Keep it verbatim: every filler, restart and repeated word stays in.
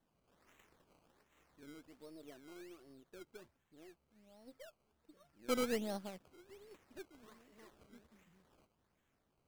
Tiene que poner la mano en el pecho, ¿no? Put it in your heart.